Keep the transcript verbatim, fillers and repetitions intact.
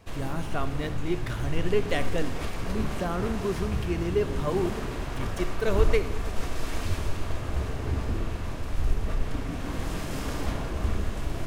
त्या सामन्यातले घाणेरडे टॅकल आणि जाणून बुजून केलेले फाऊल विचित्र होते.